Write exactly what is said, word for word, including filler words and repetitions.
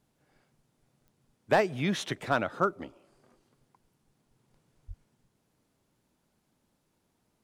That used to kind of hurt me.